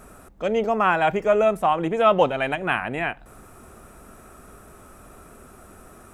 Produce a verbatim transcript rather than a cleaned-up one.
ก็นี่ก็มาแล้วพี่ก็เริ่มซ้อมดิพี่จะมาบ่นอะไรนักหนาเนี่ย